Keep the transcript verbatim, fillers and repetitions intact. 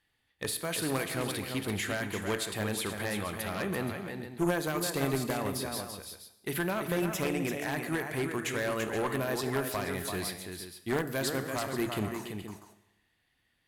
especially when it comes to keeping track of which tenants are paying on time and who has outstanding balances. If you're not maintaining an accurate paper trail and organizing your finances, your investment property can